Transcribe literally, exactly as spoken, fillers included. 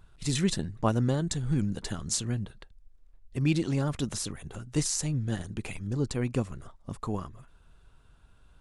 It is written by the man to whom the town surrendered. Immediately after the surrender, this same man became military governor of Coamo.